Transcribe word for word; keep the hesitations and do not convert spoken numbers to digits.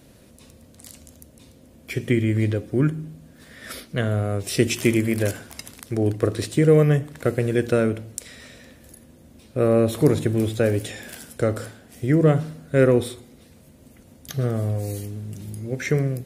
Четыре вида пуль. Все четыре вида будут протестированы, как они летают. Скорости буду ставить как Юра Arrows. В общем,